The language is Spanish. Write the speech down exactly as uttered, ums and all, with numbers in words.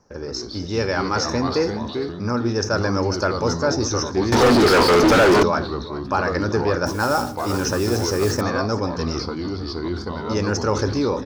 y llegue a más gente, no olvides darle me gusta al podcast y suscribirte a tu reproductor habitual para que no te pierdas nada y nos ayudes a seguir generando contenido. Y en nuestro objetivo,